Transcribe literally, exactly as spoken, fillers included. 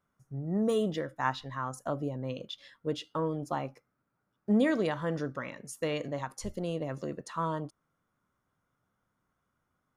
major fashion house, L V M H, which owns like nearly a hundred brands. They they have Tiffany, they have Louis Vuitton.